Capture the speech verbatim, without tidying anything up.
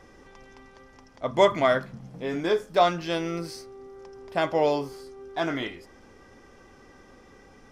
A bookmark. In this dungeon's temple's enemies.